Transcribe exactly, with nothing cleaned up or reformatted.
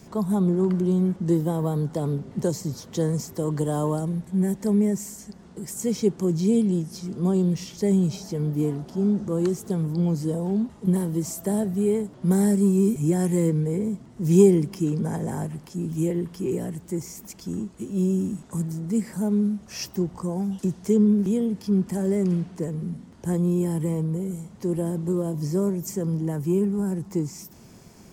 Kocham Lublin, bywałam tam dosyć często, grałam. Natomiast chcę się podzielić moim szczęściem wielkim, bo jestem w muzeum na wystawie Marii Jaremy, wielkiej malarki, wielkiej artystki i oddycham sztuką i tym wielkim talentem pani Jaremy, która była wzorcem dla wielu artystów.